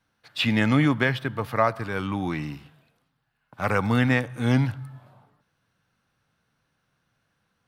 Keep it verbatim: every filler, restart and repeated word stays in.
Cine nu iubește pe fratele lui rămâne în